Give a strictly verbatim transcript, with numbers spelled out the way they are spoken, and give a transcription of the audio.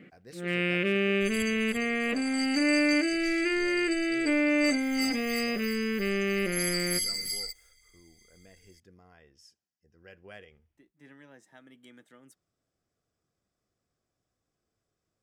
Uh, this was demise in the Red Wedding. D- didn't realize how many Game of Thrones